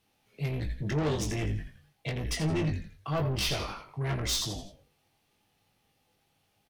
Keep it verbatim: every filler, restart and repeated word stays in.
in Droylsden and attended Audenshaw Grammar School.